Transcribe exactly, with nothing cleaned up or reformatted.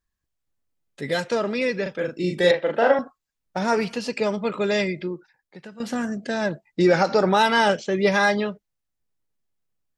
Te quedaste dormido y te, desper- y te despertaron. Ajá, viste ese que vamos por el colegio y tú, ¿qué está pasando y tal? Y ves a tu hermana hace diez años.